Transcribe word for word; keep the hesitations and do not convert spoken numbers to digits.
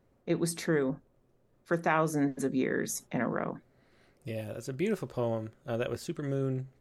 It was true for thousands of years in a row. Yeah, that's a beautiful poem. Uh, that was Supermoon